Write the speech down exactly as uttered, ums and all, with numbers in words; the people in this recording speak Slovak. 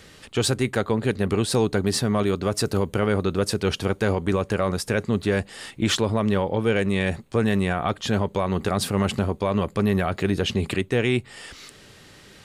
Čo sa týka konkrétne Bruselu, tak my sme mali od dvadsiateho prvého do dvadsiateho štvrtého bilaterálne stretnutie. Išlo hlavne o overenie plnenia akčného plánu, transformačného plánu a plnenia akreditačných kritérií.